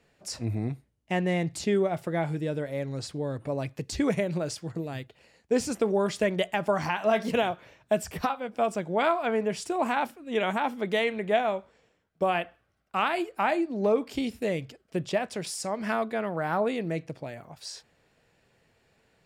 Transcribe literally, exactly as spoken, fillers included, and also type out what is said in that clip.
Mm-hmm. And then two, I forgot who the other analysts were, but like the two analysts were like, this is the worst thing to ever happen. Like, you know, and Scott Van Pelt's like, well, I mean, there's still half, you know, half of a game to go. But I, I low-key think the Jets are somehow going to rally and make the playoffs.